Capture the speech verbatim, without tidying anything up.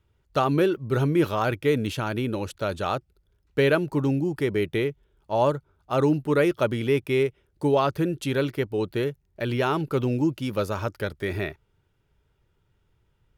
تامل برہمی غار کے نشانی نوشتہ جات، پیرم کڈونگو کے بیٹے اور ارومپورائی قبیلے کے کوواتھن چیرل کے پوتے الیام کدونگو کی وضاحت کرتے ہیں۔